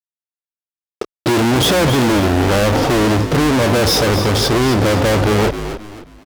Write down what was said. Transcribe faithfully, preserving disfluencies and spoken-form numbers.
Il Museo di Lilla fu il primo ad essere costruito dopo